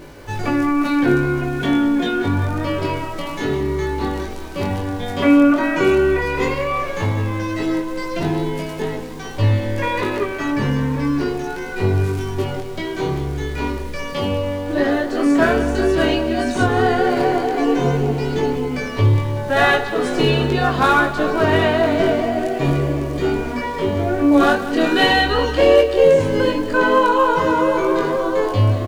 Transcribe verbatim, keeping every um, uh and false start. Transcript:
Heart away. What do little kikis think of?